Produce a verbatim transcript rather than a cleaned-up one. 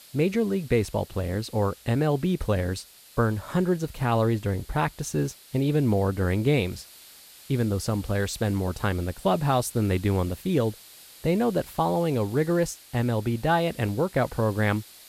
Major League Baseball players, or M L B players, burn hundreds of calories during practices and even more during games. Even though some players spend more time in the clubhouse than they do on the field, they know that following a rigorous M L B diet and workout program